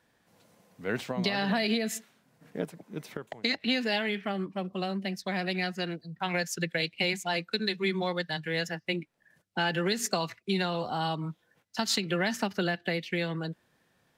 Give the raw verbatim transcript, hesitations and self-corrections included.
Very strong. Yeah, hi, he is. Yeah, it's a, it's a fair point. Here's Ari from, from Cologne. Thanks for having us, and, and congrats to the great case. I couldn't agree more with Andreas. I think uh, the risk of, you know, um, touching the rest of the left atrium and